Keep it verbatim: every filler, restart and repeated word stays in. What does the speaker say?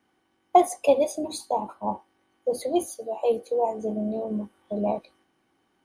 Azekka d ass n usteɛfu, d uswin sebɛa yettwaɛezlen i Umeɣlal.